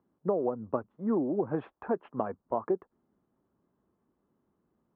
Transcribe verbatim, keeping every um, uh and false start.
No one but you has touched my pocket."